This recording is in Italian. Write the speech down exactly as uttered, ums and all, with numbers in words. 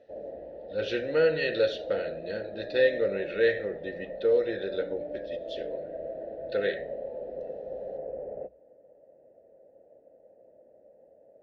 La Germania e la Spagna detengono il record di vittorie della competizione, tre.